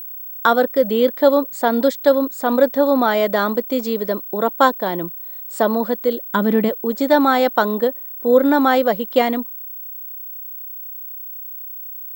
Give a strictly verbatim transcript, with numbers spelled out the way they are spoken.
അവർക്ക് ദീർഘവും സന്തുഷ്ടവും സമൃദ്ധവുമായ ദാമ്പത്യജീവിതം ഉറപ്പാക്കാനും സമൂഹത്തിൽ അവരുടെ ഉചിതമായ പങ്ക് പൂർണ്ണമായി വഹിക്കാനും